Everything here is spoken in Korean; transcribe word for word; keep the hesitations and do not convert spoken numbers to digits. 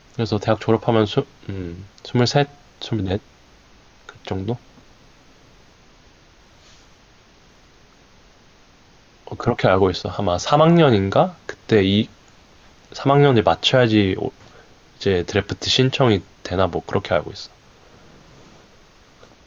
그래서 대학 졸업하면 수, 음, 스물셋, 스물넷 그 정도? 어, 그렇게 알고 있어. 아마 삼 학년인가? 그때 이 삼 학년을 맞춰야지 오- 이제 드래프트 신청이 되나 뭐 그렇게 알고 있어.